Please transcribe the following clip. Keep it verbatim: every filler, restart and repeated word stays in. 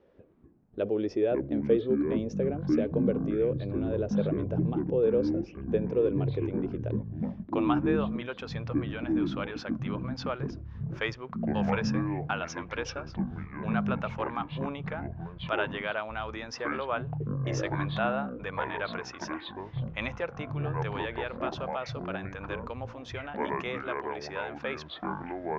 La publicidad en Facebook e Instagram se ha convertido en una de las herramientas más poderosas dentro del marketing digital. Con más de dos mil ochocientos millones de usuarios activos mensuales, Facebook ofrece a las empresas una plataforma única para llegar a una audiencia global y segmentada de manera precisa. En este artículo te voy a guiar paso a paso para entender cómo funciona y qué es la publicidad en Facebook.